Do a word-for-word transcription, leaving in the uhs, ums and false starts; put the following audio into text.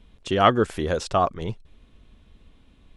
geography has taught me.